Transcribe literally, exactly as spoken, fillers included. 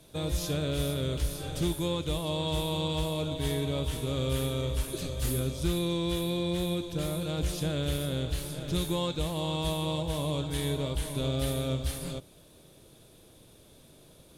عاشق تو گودال میرفته یه زودتر از شب تو گودال میرفته